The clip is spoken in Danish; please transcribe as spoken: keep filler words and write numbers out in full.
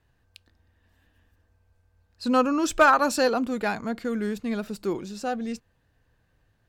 Så når du nu spørger dig selv, om du er i gang med at købe løsning eller forståelse, så er vi lige